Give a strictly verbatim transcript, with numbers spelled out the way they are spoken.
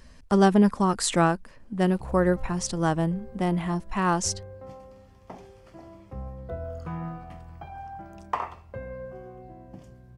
Eleven o'clock struck, then a quarter past eleven, then half past.